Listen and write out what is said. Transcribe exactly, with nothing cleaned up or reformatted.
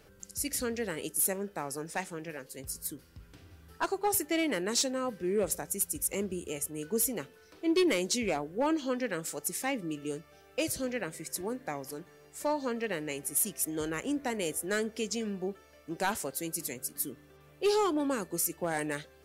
six hundred eighty-seven thousand five hundred twenty-two. Akụkọ sitere na National Bureau of Statistics N B S na-egosi na ndị Nigeria one hundred forty-five million eight hundred fifty-one thousand four hundred ninety-six nọ na ịntanetị na nkeji mbụ nke afọ twenty twenty-two. Ihe ọmụma a gosikwara na